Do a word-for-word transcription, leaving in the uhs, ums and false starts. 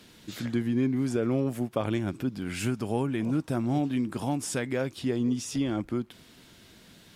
Vous le devinez, nous allons vous parler un peu de jeux de rôle et notamment d'une grande saga qui a initié un peu